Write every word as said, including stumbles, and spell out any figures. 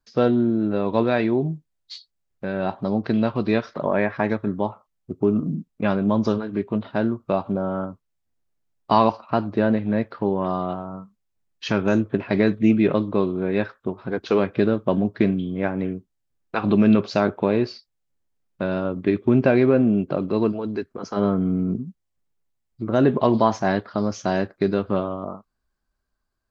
فالرابع يوم آه، احنا ممكن ناخد يخت أو أي حاجة في البحر، يكون يعني المنظر هناك بيكون حلو. فاحنا أعرف حد يعني هناك هو شغال في الحاجات دي، بيأجر يخت وحاجات شبه كده، فممكن يعني ناخده منه بسعر كويس. آه، بيكون تقريبا تأجره لمدة مثلا الغالب أربع ساعات خمس ساعات كده.